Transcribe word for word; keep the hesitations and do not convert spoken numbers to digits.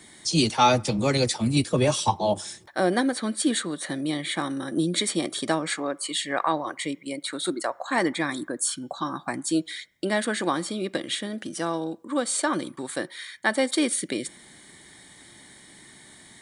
G 他整个这个成绩特别好。呃，那么从技术层面上呢，您之前也提到说，其实澳网这边球速比较快的这样一个情况啊，环境应该说是王欣瑜本身比较弱项的一部分。那在这次比